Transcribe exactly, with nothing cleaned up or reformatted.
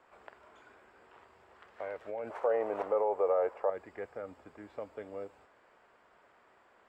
I have one frame in the middle that I tried to get them to do something with.